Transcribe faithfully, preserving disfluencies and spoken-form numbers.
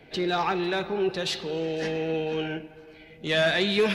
لعلكم تشكرون. يا أيها